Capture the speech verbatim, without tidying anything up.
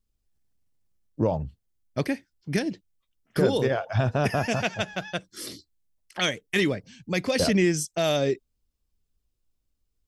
Wrong. Okay, good. Cool. Good, yeah. All right. Anyway, my question yeah. is, uh,